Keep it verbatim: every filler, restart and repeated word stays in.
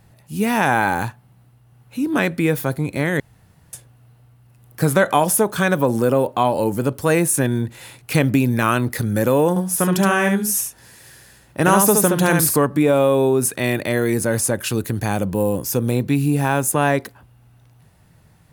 Yeah, he might be a fucking Aries. Because they're also kind of a little all over the place and can be non-committal sometimes. sometimes. And, and also, also sometimes, sometimes Scorpios and Aries are sexually compatible. So maybe he has like